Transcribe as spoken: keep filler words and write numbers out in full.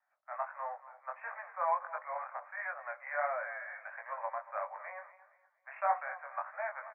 אנחנו נמשיך לנסוע עוד קצת לאורך הציר, נגיע לחניון רמת סהרונים, ושם בעצם נחנה ונ...